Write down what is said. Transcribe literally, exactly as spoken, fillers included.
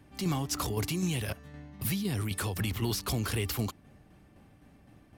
optimal zu koordinieren. Wie Recovery Plus konkret funktioniert,